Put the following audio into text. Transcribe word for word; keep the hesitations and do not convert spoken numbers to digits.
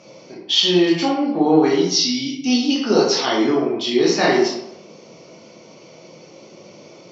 是中国围棋第一个采用决赛